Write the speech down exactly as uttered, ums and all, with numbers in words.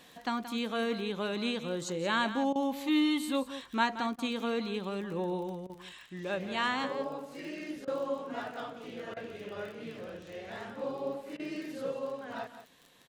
tante tire, lire, lire, j'ai un beau fuseau, ma tante tire, lire l'eau. Le mien. Beau fuseau, ma tante tire, lire, lire, j'ai un beau fuseau.